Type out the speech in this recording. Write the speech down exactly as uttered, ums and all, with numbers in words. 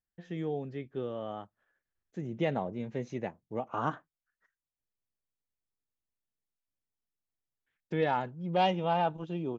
是用这个自己电脑进行分析的。我说啊，对呀，一般情况下不是有